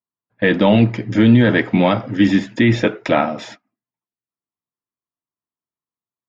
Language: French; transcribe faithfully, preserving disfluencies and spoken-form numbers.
est donc venu avec moi visiter cette classe.